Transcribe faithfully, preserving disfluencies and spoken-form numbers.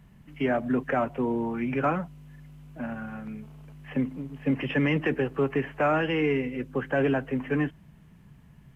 si è bloccato I G R A ehm, sem- semplicemente per protestare e portare l'attenzione